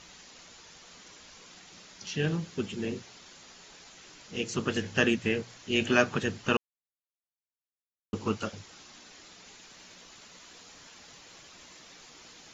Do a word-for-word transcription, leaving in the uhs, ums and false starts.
चलो कुछ नहीं, एक सौ पचहत्तर ही थे, एक लाख पचहत्तर होता।